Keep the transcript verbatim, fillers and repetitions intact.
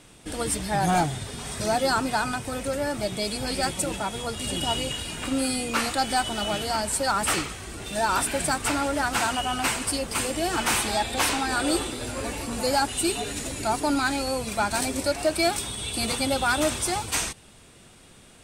বলছি ভাড়া। এবারে আমি রান্না করে টরে দেরি হয়ে যাচ্ছে, ও বাবা বলতেছি তাহলে তুমি মেয়েটা দেখো না, বলে সে আসে। এবারে আসতে চাচ্ছে না বলে আমি রান্না রান্না গুছিয়ে খেয়ে দিয়ে আমি সে একটার সময় আমি ও খুঁজে যাচ্ছি, তখন মানে ও বাগানের ভিতর থেকে কেঁদে কেঁদে বার হচ্ছে।